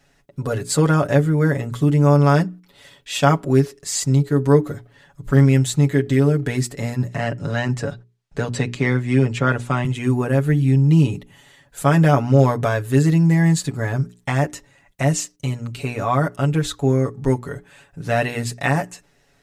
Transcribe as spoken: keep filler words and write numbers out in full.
but it's sold out everywhere, including online. Shop with Sneaker Broker, a premium sneaker dealer based in Atlanta. They'll take care of you and try to find you whatever you need. Find out more by visiting their Instagram at S N K R underscore broker. That is at